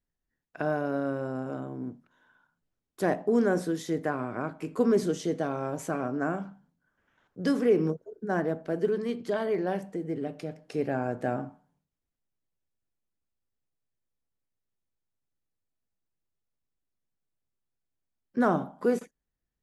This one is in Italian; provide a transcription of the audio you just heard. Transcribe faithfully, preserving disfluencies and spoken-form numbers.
Ehm, cioè una società che come società sana dovremmo tornare a padroneggiare l'arte della chiacchierata. No, questo.